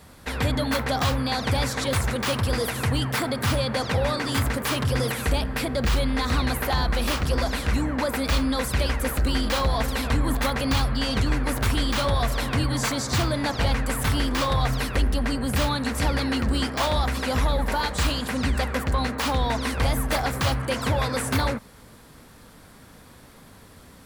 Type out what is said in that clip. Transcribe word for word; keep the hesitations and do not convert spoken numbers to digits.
Hit them with the oh now that's just ridiculous. We could've cleared up all these particulars. That could've been a homicide vehicular. You wasn't in no state to speed off. You was bugging out, yeah, you was peed off. We was just chilling up at the ski loft, thinking we was on, you telling me we off. Your whole vibe changed when you got the phone call. That's the effect they call a snow.